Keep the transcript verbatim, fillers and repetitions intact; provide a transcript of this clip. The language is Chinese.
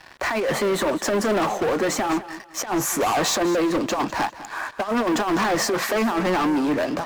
它也是一种真正的活着向向死而生的一种状态，然后那种状态是非常非常迷人的。